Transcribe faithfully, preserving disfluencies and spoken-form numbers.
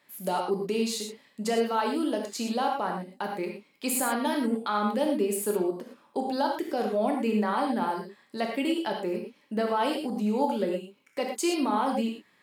ਦਾ ਉਦੇਸ਼ ਜਲਵਾਯੂ ਲਚਕੀਲਾਪਨ ਅਤੇ ਕਿਸਾਨਾਂ ਨੂੰ ਆਮਦਨ ਦੇ ਸਰੋਤ ਉਪਲਬਧ ਕਰਵਾਉਣ ਦੇ ਨਾਲ ਨਾਲ ਲੱਕੜੀ ਅਤੇ ਦਵਾਈ ਉਦਯੋਗ ਲਈ ਕੱਚੇ ਮਾਲ ਦੀ